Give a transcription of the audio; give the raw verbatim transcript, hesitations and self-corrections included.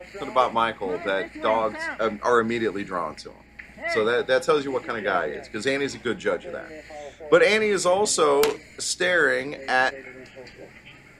About Michael that dogs um, are immediately drawn to him. So that, that tells you what kind of guy he is, because Annie's a good judge of that. But Annie is also staring at